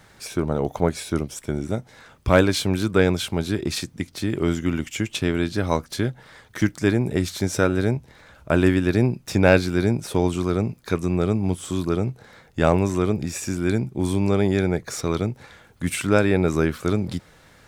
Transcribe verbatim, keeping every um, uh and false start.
istiyorum. Hani okumak istiyorum sitenizden. Paylaşımcı, dayanışmacı, eşitlikçi, özgürlükçü, çevreci, halkçı, Kürtlerin, eşcinsellerin, Alevilerin, tinercilerin, solcuların, kadınların, mutsuzların, yalnızların, işsizlerin, uzunların yerine kısaların, güçlüler yerine zayıfların,